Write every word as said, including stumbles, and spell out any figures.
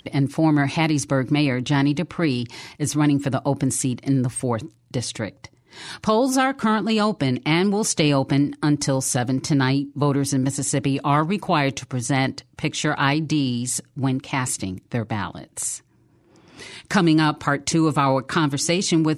And former Hattiesburg Mayor Johnny Dupree is running for the open seat in the fourth District. Polls are currently open and will stay open until seven tonight. Voters in Mississippi are required to present picture I Ds when casting their ballots. Coming up, part two of our conversation with